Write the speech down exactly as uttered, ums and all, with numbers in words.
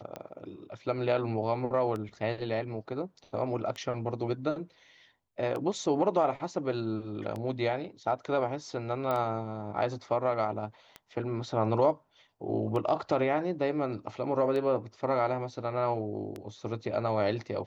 الافلام اللي هي المغامره والخيال العلمي وكده، تمام، والاكشن برضو جدا. آه، بص، هو برضه على حسب المود يعني. ساعات كده بحس ان انا عايز اتفرج على فيلم مثلا رعب، وبالاكتر يعني دايما افلام الرعب دي بتفرج عليها مثلا انا واسرتي، انا وعيلتي او